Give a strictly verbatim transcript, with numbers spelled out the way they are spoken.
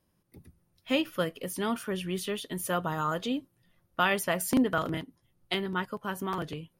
Hayflick is known for his research in cell biology, virus vaccine development, and mycoplasmology.